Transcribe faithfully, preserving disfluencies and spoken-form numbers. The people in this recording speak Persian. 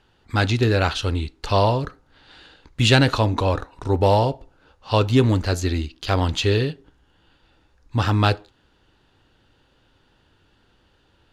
مجید درخشانی تار، بیژن کامگار رباب، هادی منتظری کمانچه، محمد